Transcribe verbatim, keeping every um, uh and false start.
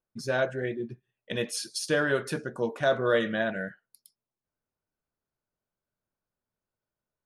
exaggerated in its stereotypical cabaret manner.